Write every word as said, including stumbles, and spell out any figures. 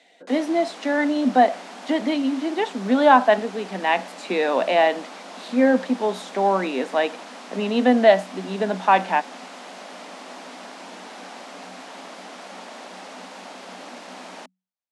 business journey, but ju- that you can just really authentically connect to and hear people's stories. Like, I mean, even this, even the podcast.